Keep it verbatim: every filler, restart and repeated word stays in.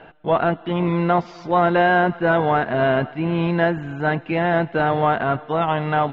وأقمنا الصلاة وآتينا الزكاة وأطعنا